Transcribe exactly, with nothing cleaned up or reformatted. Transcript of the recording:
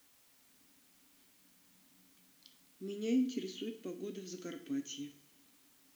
меня интересует погода в закарпатье